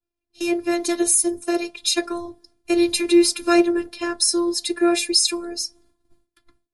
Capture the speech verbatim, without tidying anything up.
He invented a synthetic chicle and introduced vitamin capsules to grocery stores.